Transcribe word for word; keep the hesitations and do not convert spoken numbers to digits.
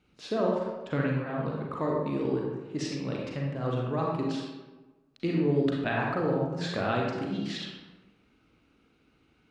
Itself, turning around like a cartwheel and hissing like ten thousand rockets, it rolled back along the sky to the east.